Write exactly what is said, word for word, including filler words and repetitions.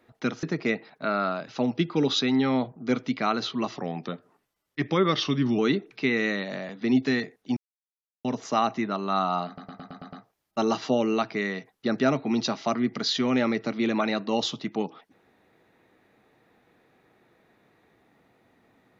terza che uh, fa un piccolo segno verticale sulla fronte, e poi verso di voi che venite forzati dalla, dalla folla che pian piano comincia a farvi pressione, a mettervi le mani addosso, tipo